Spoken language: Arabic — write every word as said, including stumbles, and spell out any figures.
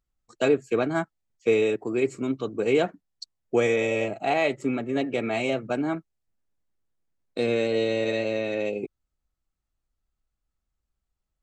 مغترب في بنها في كلية فنون تطبيقية، وقاعد في المدينة الجامعية في بنها. آه،